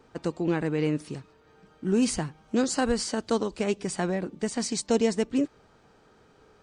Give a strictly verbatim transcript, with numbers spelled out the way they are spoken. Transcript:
tratou cunha reverencia. Luísa, non sabes xa todo o que hai que saber desas historias de príncipes?